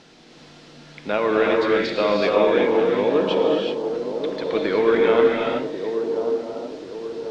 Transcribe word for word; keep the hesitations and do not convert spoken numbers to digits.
Now we're ready to install the O-ring on the rollers. To put the O-ring on,